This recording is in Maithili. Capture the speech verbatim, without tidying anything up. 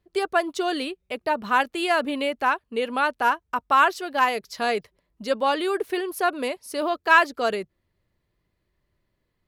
सत्य पंचोली एकटा भारतीय अभिनेता, निर्माता आ पार्श्व गायक छथि जे बॉलीवुड फिल्मसबमे सेहो काज करैत।